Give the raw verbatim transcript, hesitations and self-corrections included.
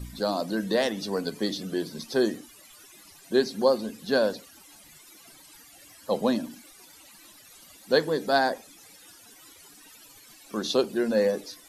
jobs. Their daddies were in the fishing business too. This wasn't just a whim. They went back, forsook their nets,